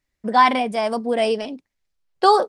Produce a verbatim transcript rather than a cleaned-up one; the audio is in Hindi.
यादगार रह जाए वो पूरा इवेंट। तो